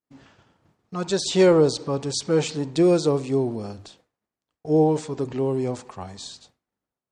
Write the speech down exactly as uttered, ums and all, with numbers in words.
not just hearers, but especially doers of your word, all for the glory of Christ.